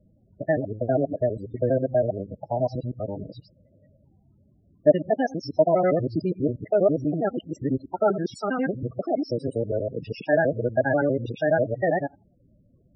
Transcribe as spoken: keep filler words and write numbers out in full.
and develop as the passing bonus. That in essence, far as he would go, the knowledge is the other side of the process of the shadow of the valley, the shadow of the head.